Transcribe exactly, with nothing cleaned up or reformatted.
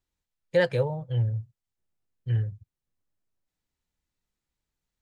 cái đó kiểu ừ, ừ.